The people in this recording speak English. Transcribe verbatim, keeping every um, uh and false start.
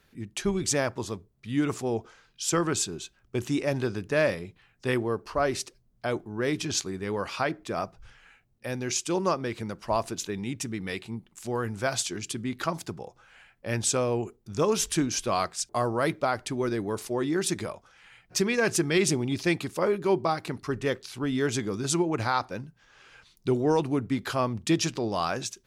You're two examples of beautiful services, but at the end of the day, they were priced outrageously. They were hyped up, and they're still not making the profits they need to be making for investors to be comfortable. And so those two stocks are right back to where they were four years ago. To me, that's amazing. When you think, if I would go back and predict three years ago, this is what would happen. The world would become digitalized.